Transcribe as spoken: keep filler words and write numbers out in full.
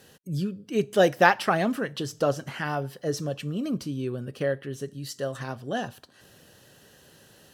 you it like that triumvirate just doesn't have as much meaning to you in the characters that you still have left.